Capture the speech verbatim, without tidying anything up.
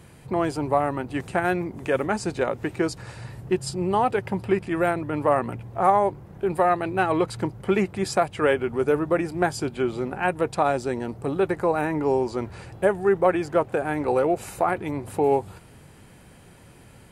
Noise environment, you can get a message out because it's not a completely random environment. Our environment now looks completely saturated with everybody's messages and advertising and political angles, and everybody's got their angle. They're all fighting for